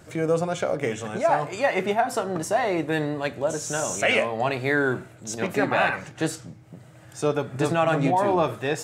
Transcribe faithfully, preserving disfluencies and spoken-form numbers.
A few of those on the show occasionally. Yeah, so. yeah. If you have something to say, then like let us know. Say you know, it. I want to hear you know, feedback. Just so the, the, just not on the moral YouTube. of this